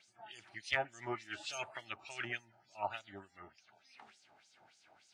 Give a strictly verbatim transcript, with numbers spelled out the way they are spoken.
If you can't remove yourself from the podium, I'll have you removed.